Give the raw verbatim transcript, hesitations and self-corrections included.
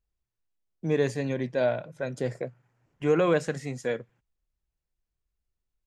Mire, señorita Francesca, yo le voy a ser sincero.